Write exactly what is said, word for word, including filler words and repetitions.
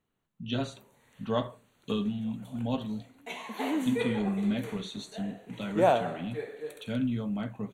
Just drop a model into your macro system directory, turn your micro